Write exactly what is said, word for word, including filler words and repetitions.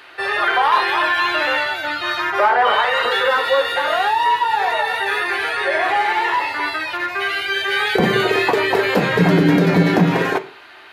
अरे भाई खुशरा बोलता है